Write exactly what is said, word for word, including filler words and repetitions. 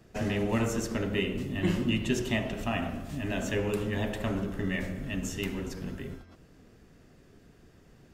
I mean, what is this going to be? And you just can't define it. And I say, well, you have to come to the premiere and see what it's going to be.